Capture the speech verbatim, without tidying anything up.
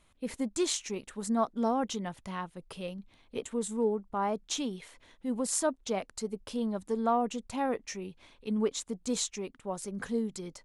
If the district was not large enough to have a king, it was ruled by a chief who was subject to the king of the larger territory in which the district was included.